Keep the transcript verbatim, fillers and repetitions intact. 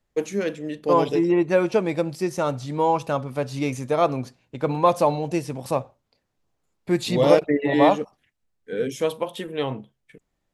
voiture et tu me dis de prendre Non, un je t'ai dit taxi. l'été à la voiture, mais comme tu sais, c'est un dimanche, t'es un peu fatigué, et cetera. Donc, et comme on marche, c'est en montée, c'est pour ça. Petit brunch Ouais, en mais je, bas. euh, je suis un sportif, Léandre.